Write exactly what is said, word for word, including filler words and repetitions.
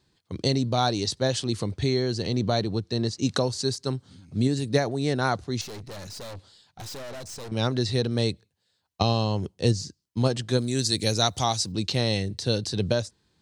from anybody, especially from peers or anybody within this ecosystem of music that we in. I appreciate that. So I said I'd say, man, I'm just here to make um, as much good music as I possibly can to to the best